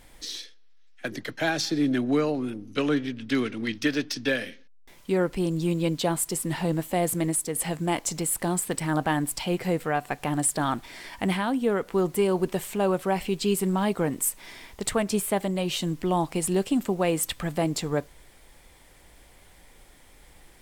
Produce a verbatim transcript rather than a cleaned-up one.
Had the capacity and the will and ability to do it, and we did it today. European Union Justice and Home Affairs ministers have met to discuss the Taliban's takeover of Afghanistan and how Europe will deal with the flow of refugees and migrants. The twenty-seven nation bloc is looking for ways to prevent a repeat